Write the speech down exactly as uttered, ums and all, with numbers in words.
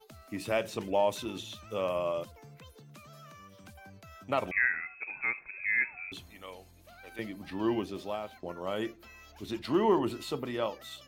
He's had some losses, uh, not a you know, I think it, Drew was his last one, right? Was it Drew or was it somebody else?